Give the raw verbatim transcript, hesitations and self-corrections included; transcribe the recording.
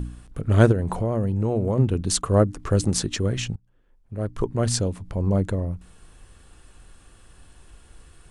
But neither inquiry nor wonder described the present situation, and I put myself upon my guard.